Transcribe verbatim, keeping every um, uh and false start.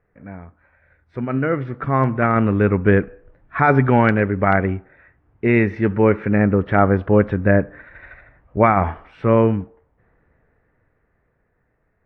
now. So my nerves have calmed down a little bit. How's it going, everybody? Is your boy Fernando Chavez, boy to that. Wow. So